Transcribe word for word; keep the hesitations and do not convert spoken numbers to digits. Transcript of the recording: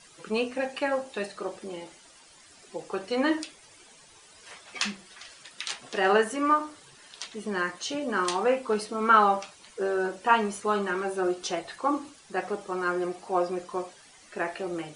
Крупни кракел, т.е. krupnije pukotine. Prelazimo znači na ovaj koji smo malo e, tanji sloj namazali četkom. Dakle, ponavljam, kozmiko krakel med